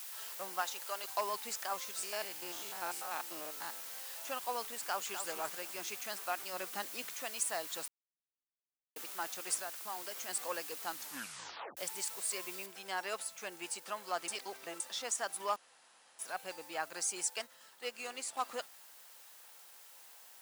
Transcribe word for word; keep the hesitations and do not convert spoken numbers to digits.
რომ ვაშინგტონი ყოველთვის კავშირზეა რეგიონში. ჩვენ ყოველთვის კავშირზე ვართ რეგიონში ჩვენს პარტნიორებთან, იქ ჩვენი საელჩოს მათ შორის რა თქმა უნდა ჩვენს კოლეგებთან. ეს დისკუსიები მიმდინარეობს, ჩვენ ვიცით რომ ვლადიმერ პუტინს შესაძლოა სწრაფებები აგრესიისკენ რეგიონის სხვა ქვეყნ